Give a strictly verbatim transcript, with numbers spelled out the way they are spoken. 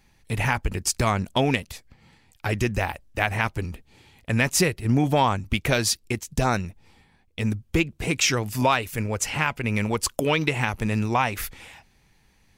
It happened. It's done. Own it. I did that. That happened. And that's it. And move on because it's done. In the big picture of life and what's happening and what's going to happen in life,